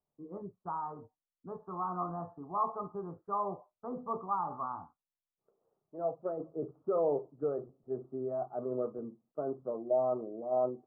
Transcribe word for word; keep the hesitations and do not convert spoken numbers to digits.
the inside, Mister Ron Onesti. Welcome to the show, Facebook Live, Ron. You know, Frank, it's so good to see you. I mean, we've been friends for a long, long